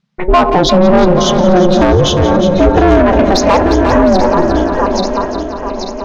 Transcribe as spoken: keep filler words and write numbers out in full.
Els números correlatius entren en aquest estat.